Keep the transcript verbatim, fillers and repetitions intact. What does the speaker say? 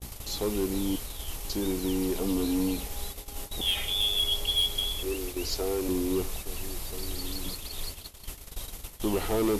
صدري سري أمري من لساني يفقه قولي سبحانك